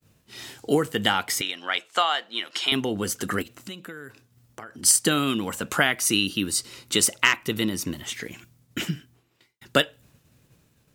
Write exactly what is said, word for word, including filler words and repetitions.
orthodoxy and right thought. You know, Campbell was the great thinker. Barton Stone, orthopraxy. He was just active in his ministry. But